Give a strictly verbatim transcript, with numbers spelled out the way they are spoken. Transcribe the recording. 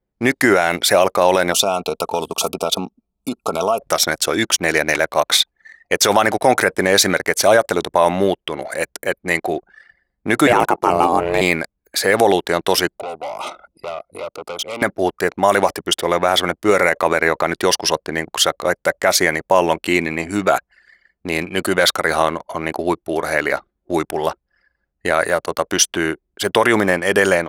Nykyään se alkaa olemaan jo sääntö, että koulutuksessa pitää se ykkönen laittaa sen, että se on yksi neljä neljä kaksi. Että se on vaan niin kuin konkreettinen esimerkki, että se ajattelutapa on muuttunut. Että et niin kuin nykyjalkapallo on niin, se evoluutio on tosi kovaa. Ja, ja tota, jos ennen puhuttiin, että maalivahti pystyy olemaan vähän sellainen pyöreä kaveri, joka nyt joskus otti, niin kun sä laittaa käsiä, niin pallon kiinni, niin hyvä. Niin nykyveskarihan on, on niin kuin huippu-urheilija huipulla. Ja, ja tota, pystyy, se torjuminen edelleen